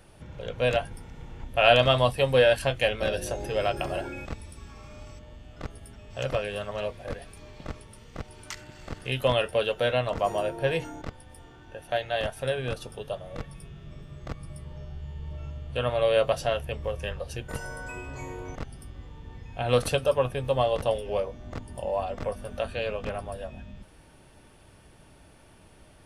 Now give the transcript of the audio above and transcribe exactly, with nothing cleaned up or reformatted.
Pero espera. Para darle más emoción voy a dejar que él me desactive la cámara. ¿Vale? Para que yo no me lo espere. Y con el pollo pera nos vamos a despedir. De Five Nights at Freddy de su puta madre. Yo no me lo voy a pasar al cien por cien, lo siento. Al ochenta por ciento me ha costado un huevo. O al porcentaje que lo queramos llamar.